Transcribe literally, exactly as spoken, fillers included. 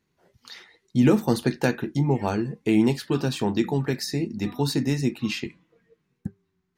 Il offre un spectacle immoral et une exploitation décomplexée des procédés et clichés.